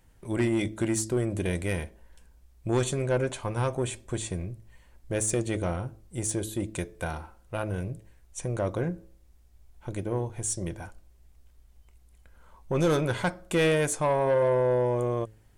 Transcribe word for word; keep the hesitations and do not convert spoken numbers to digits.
우리 그리스도인들에게 무엇인가를 전하고 싶으신 메시지가 있을 수 있겠다라는 생각을 하기도 했습니다. 오늘은 학개서